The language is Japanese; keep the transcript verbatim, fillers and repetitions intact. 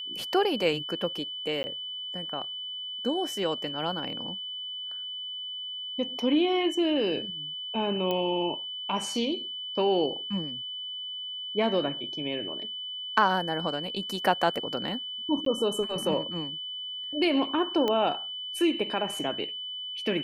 一人で行く時って、なんか、どうしようってならないの？で、とりあえず、うん。あの、足とうん。宿だけ決めるのね。ああ、なるほどね。生き方ってことね。そうそうそうそううんうんそうん。う。で、もうあとは、着いてから調べる。一人